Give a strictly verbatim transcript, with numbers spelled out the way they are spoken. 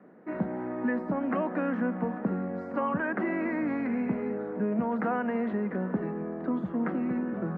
Les sanglots que je portais sans le dire, de nos années j'ai gardé ton sourire.